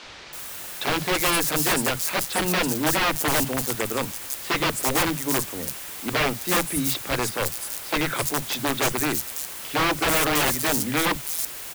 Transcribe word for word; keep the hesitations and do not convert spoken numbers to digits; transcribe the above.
전 세계에 산지한 약 사천만 의료 보건 종사자들은 세계 보건기구를 통해 이번 씨오피 이십팔에서 세계 각국 지도자들이 기후변화로 야기된 인류